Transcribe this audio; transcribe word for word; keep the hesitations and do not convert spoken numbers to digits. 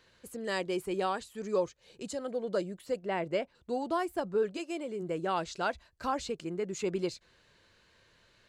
Kesimlerde ise yağış sürüyor. İç Anadolu'da yükseklerde, doğudaysa bölge genelinde yağışlar kar şeklinde düşebilir.